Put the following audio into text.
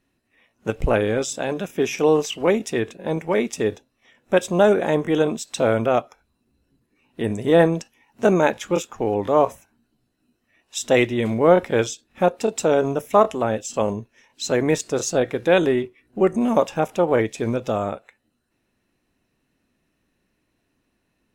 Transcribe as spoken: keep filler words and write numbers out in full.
The players and officials waited and waited, but no ambulance turned up. In the end, the match was called off. Stadium workers had to turn the floodlights on so Mister Szegedely would not have to wait in the dark.